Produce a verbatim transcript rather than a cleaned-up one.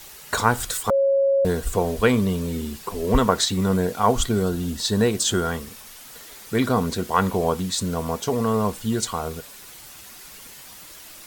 Kræftfremkaldende forurening i coronavaccinerne afsløret i senatshøring. Velkommen til Brandgård Avisen nummer to hundrede og fireogtredive.